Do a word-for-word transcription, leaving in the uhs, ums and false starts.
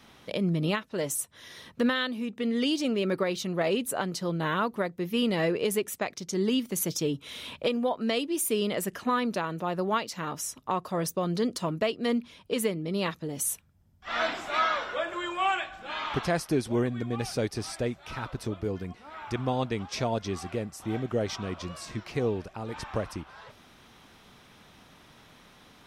in Minneapolis. The man who'd been leading the immigration raids until now, Greg Bovino, is expected to leave the city in what may be seen as a climb down by the White House. Our correspondent, Tom Bateman, is in Minneapolis. When do we want it? Protesters were in the Minnesota State Capitol building demanding charges against the immigration agents who killed Alex Pretty.